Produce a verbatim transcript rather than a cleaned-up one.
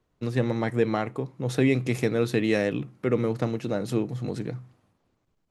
No se llama Mac DeMarco. No sé bien qué género sería él, pero me gusta mucho también su, su música.